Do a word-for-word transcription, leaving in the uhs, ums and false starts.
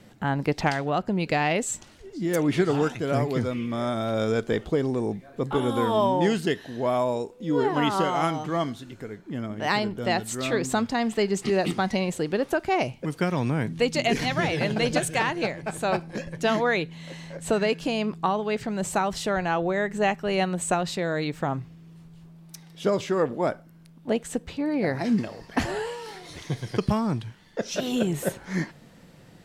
on guitar. Welcome, you guys. Yeah, we should have worked it out with them uh, that they played a little, a bit oh. of their music while you were, well. when he said on drums, and you could have, you know, you I, done that's the true. Sometimes they just do that spontaneously, but it's okay. We've got all night. They ju- and, right, and they just got here, so don't worry. So they came all the way from the South Shore. Now, where exactly on the South Shore are you from? South Shore of what? Lake Superior. I know that. The pond. Jeez.